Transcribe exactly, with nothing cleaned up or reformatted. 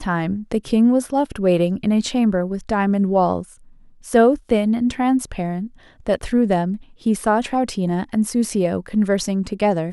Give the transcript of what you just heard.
time, the king was left waiting in a chamber with diamond walls, so thin and transparent that through them he saw Troutina and Soussio conversing together.